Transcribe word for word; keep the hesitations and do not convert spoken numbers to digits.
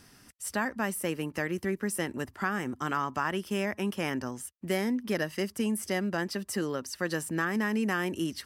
Start by saving thirty-three percent with Prime on all body care and candles. Then get a fifteen stem bunch of tulips for just nine ninety-nine each